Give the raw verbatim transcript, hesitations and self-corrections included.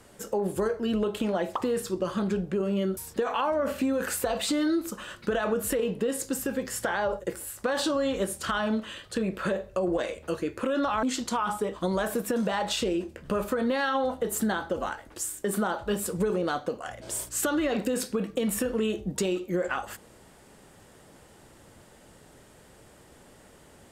It's overtly looking like this with a hundred billion. There are a few exceptions, but I would say this specific style especially is time to be put away. Okay, put it in the art. You should toss it unless it's in bad shape. But for now, it's not the vibes. It's not, it's really not the vibes. Something like this would instantly date your outfit.